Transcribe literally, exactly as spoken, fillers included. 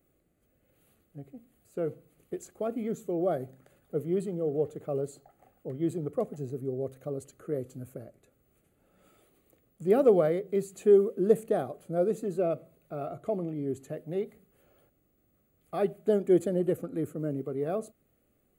Okay, so it's quite a useful way of using your watercolours or using the properties of your watercolours to create an effect. The other way is to lift out. Now this is a, a commonly used technique. I don't do it any differently from anybody else.